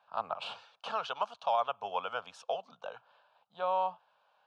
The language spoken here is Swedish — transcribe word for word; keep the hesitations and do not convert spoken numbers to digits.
annars. Kanske man får ta anabol över en viss ålder. Ja,